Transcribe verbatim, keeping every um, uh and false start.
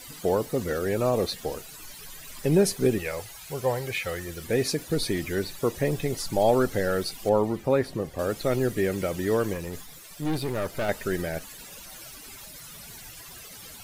for Bavarian Autosport. In this video, we're going to show you the basic procedures for painting small repairs or replacement parts on your B M W or Mini using our factory mat.